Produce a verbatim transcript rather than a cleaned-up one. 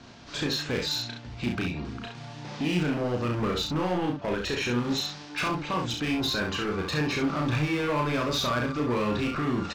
his fist, he beamed. Even more than most normal politicians, Trump loves being center of attention, and here on the other side of the world he proved